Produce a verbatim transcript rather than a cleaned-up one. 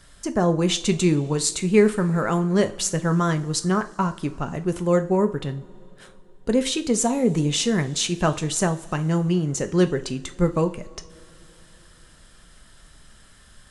Isabel wished to do was to hear from her own lips that her mind was not occupied with Lord Warburton. But if she desired the assurance, she felt herself by no means at liberty to provoke it.